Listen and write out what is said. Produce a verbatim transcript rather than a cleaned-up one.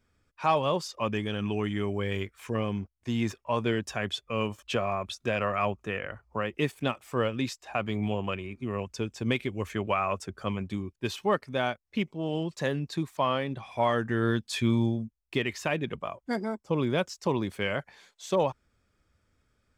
how else are they going to lure you away from these other types of jobs that are out there, right? If not for at least having more money, you know, to, to make it worth your while to come and do this work that people tend to find harder to get excited about. Mm-hmm. Totally. That's totally fair. So